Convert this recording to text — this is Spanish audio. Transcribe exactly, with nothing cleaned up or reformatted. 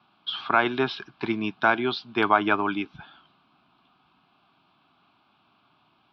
Frailes Trinitarios de Valladolid.